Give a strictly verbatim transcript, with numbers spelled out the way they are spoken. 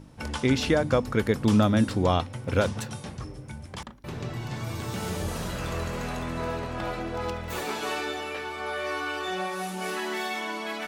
Asia cup cricket tournament हुआ रद्द।